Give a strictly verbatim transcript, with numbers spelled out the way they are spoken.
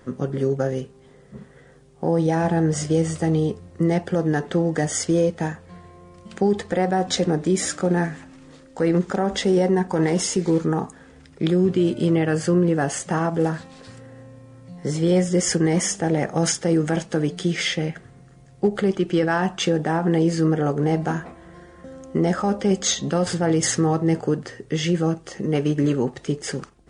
od ljubavi. O jaram zvijezdani, neplodna tuga svijeta, put prebačen od iskona, kojim kroče jednako nesigurno ljudi i nerazumljiva stabla. Zvijezde su nestale, ostaju vrtovi kiše, ukleti pjevači odavna izumrlog neba. Nehoteć dozvali smo odnekud život nevidljivu pticu.